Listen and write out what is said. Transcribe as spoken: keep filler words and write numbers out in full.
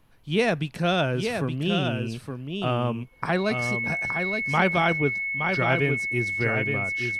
Yeah, because yeah, for because me, for me, um, I like um, I, I like my vibe with my drive-ins is very much is